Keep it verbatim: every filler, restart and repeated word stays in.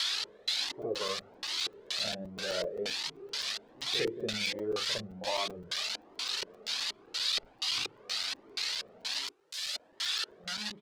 over, and uh, it takes in the air from the bottom.